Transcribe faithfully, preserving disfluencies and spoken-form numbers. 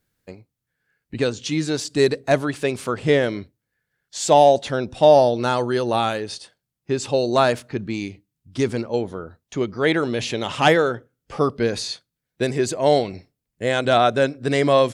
Because Jesus did everything for him, Saul turned Paul now realized his whole life could be given over to a greater mission, a higher purpose than his own. And uh, the, the name of